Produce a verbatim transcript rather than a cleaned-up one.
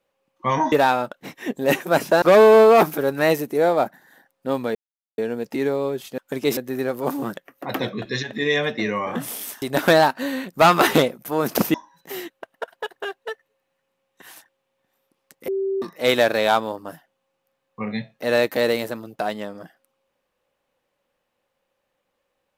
¿Cómo? Tiraba. Le pasaba. Go, go, go, pero nadie se tiraba. No, hombre, yo no me tiro. Porque yo te tiro por hasta que usted se tire ya me tiro. ¿Va? Si no me da. Vamos, punto. Ey, le regamos, man. ¿Por qué? Era de caer en esa montaña, man.